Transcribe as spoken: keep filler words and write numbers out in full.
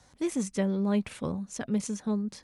"This is delightful," said Missus Hunt.